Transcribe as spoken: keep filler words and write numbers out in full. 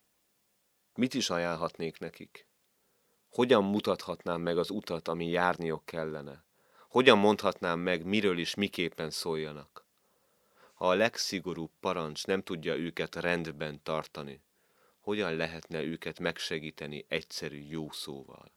Mit is ajánlhatnék nekik? Hogyan mutathatnám meg az utat, ami járniok kellene? Hogyan mondhatnám meg, miről is miképpen szóljanak? Ha a legszigorúbb parancs nem tudja őket rendben tartani, hogyan lehetne őket megsegíteni egyszerű jó szóval?